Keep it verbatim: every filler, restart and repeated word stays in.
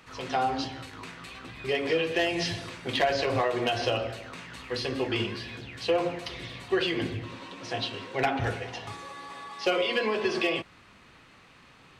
Sometimes we get good at things, we try so hard we mess up. We're sinful beings. So, we're human, essentially. We're not perfect. So even with this game,